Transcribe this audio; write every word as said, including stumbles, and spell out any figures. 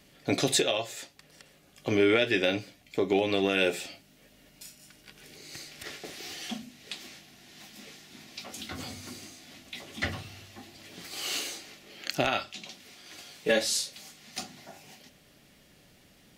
and cut it off, and we're ready then for go on the lathe. Ah, yes.